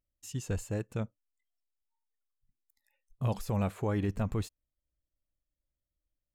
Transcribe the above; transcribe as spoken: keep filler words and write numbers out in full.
six à sept. Or sans la foi il est impossible